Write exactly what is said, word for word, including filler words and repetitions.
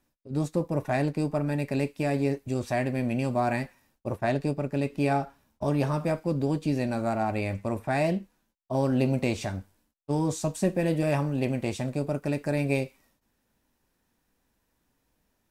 दोस्तों प्रोफाइल के ऊपर मैंने क्लिक किया, ये जो साइड में मेन्यू बार है, प्रोफाइल के ऊपर क्लिक किया और यहाँ पे आपको दो चीज़ें नज़र आ रही हैं, प्रोफाइल और लिमिटेशन। तो सबसे पहले जो है हम लिमिटेशन के ऊपर क्लिक करेंगे।